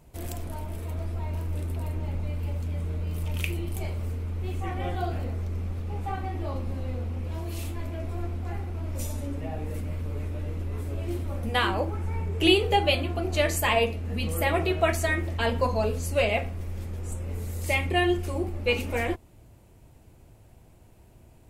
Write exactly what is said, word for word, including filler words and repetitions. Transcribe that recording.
Now, clean the venipuncture site with seventy percent alcohol swab central to peripheral.